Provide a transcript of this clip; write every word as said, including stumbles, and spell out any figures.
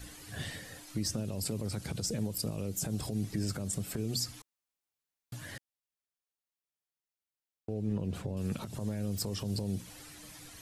wie Snyder auch selber gesagt hat, das emotionale Zentrum dieses ganzen Films. Und von Aquaman und so schon so ein